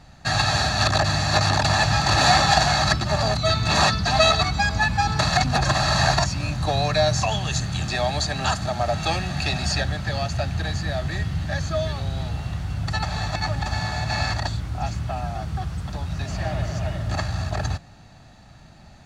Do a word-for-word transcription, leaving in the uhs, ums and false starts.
Cinco horas todo ese tiempo llevamos en nuestra maratón, que inicialmente va hasta el trece de abril. ¡Eso! Pero hasta donde sea necesario.